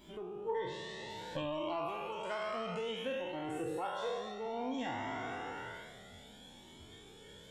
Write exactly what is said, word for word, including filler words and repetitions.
Avem contractul de pe care se face în România.